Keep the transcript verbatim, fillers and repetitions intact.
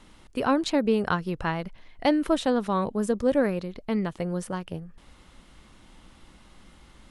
The armchair being occupied, M. Fauchelevent was obliterated and nothing was lacking.